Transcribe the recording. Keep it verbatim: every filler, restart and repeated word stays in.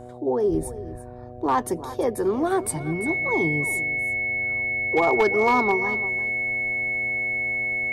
toys, lots of kids, and lots of noise. What would Llama like